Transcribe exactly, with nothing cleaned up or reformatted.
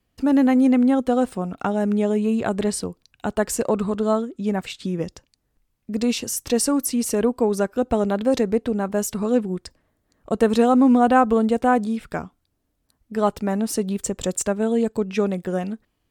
Tmen na ní neměl telefon, ale měl její adresu a tak se odhodlal ji navštívit. Když s třesoucí se rukou zaklepal na dveře bytu na West Hollywood, otevřela mu mladá blondětá dívka. Gladman se dívce představil jako Johnny Glynn